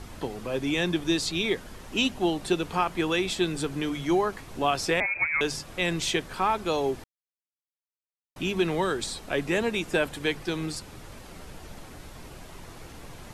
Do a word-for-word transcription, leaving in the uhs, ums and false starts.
by the end of this year, equal to the populations of New York, Los Angeles, and Chicago. Even worse, identity theft victims